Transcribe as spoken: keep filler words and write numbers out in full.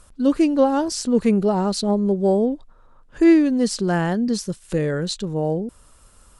Looking glass, looking glass on the wall, who in this land is the fairest of all?